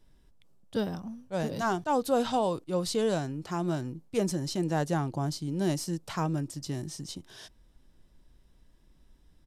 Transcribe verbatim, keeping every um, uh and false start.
对啊，对，对，那到最后有些人他们变成现在这样的关系，那也是他们之间的事情。